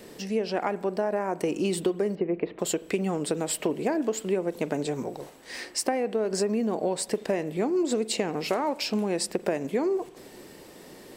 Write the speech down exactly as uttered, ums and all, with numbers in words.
Wie, że albo da radę i zdobędzie w jakiś sposób pieniądze na studia, albo studiować nie będzie mógł. Staje do egzaminu o stypendium, zwycięża, otrzymuje stypendium.